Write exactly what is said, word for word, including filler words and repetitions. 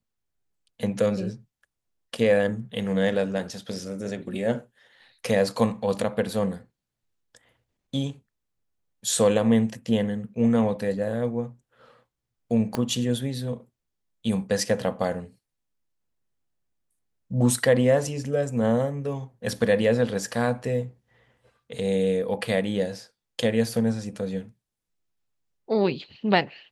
Sí. Entonces quedan en una de las lanchas, pues esas de seguridad, quedas con otra persona y solamente tienen una botella de agua, un cuchillo suizo y un pez que atraparon. ¿Buscarías islas nadando? ¿Esperarías el rescate? Eh, ¿o qué harías? ¿Qué harías tú en esa situación? Uy, bueno.